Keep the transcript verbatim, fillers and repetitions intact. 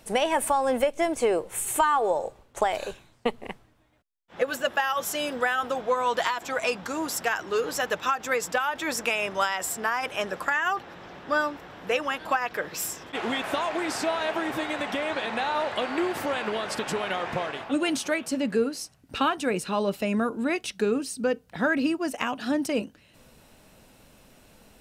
may have fallen victim to foul play. It was the foul scene round the world after a goose got loose at the Padres-Dodgers game last night, and the crowd, well, they went quackers. We thought we saw everything in the game, and now a new friend wants to join our party. We went straight to the goose, Padres Hall of Famer Rich Goose, but heard he was out hunting.